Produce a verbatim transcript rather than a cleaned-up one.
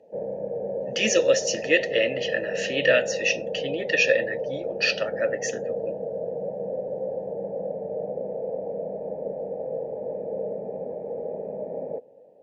Diese oszilliert ähnlich einer Feder zwischen kinetischer Energie und starker Wechselwirkung.